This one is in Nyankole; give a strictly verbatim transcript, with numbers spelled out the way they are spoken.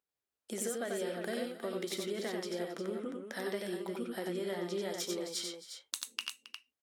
Izooba ryakaire omu bicu by'erangi ya bururu kandi ahaiguru hariyo erangi ya kinekye.